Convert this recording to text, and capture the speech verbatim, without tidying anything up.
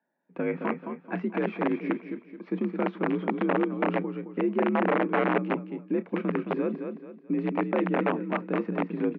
intéressant, ainsi que la chaîne YouTube. C'est une façon de soutenir nos projets et également de remarquer les prochains épisodes. N'hésitez pas également à partager cet épisode.